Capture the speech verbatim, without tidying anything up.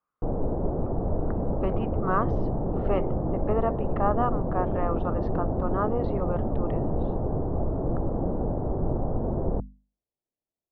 Petit mas fet de pedra picada amb carreus a les cantonades i obertures.